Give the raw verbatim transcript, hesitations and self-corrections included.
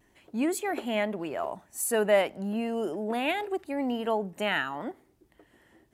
Use your hand wheel so that you land with your needle down